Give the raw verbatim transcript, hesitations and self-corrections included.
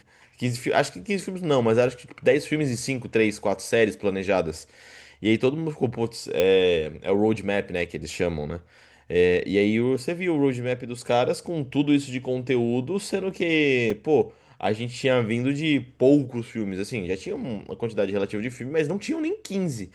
quinze, fi- acho que quinze filmes não, mas acho que tipo, dez filmes e cinco três quatro séries planejadas. E aí todo mundo ficou, putz, é, é o roadmap, né, que eles chamam, né? É, e aí o- você viu o roadmap dos caras com tudo isso de conteúdo, sendo que, pô, a gente tinha vindo de poucos filmes, assim, já tinha uma quantidade relativa de filme, mas não tinham nem quinze.